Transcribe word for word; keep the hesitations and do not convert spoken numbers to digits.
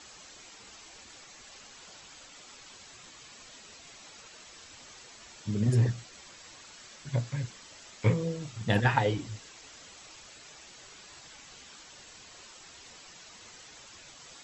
بنزهق. يعني ده حقيقي.